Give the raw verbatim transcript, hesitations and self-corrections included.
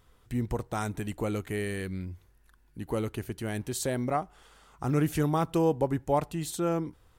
più importante di quello che, di quello che effettivamente sembra. Hanno rifirmato Bobby Portis